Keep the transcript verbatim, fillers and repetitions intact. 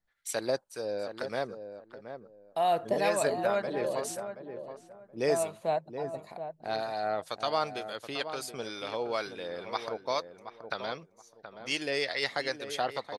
سلات آه، قمامة. اه التنوع لازم اللي هو تعملي فصل، اه لازم. فعلا عندك حق. آه فطبعا بيبقى فيه قسم اللي هو ال- المحروقات. تمام. دي اللي هي اي حاجه انت مش عارفه